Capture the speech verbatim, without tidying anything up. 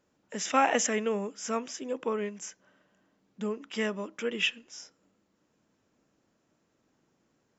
As far as I know, some Singaporeans don't care about traditions.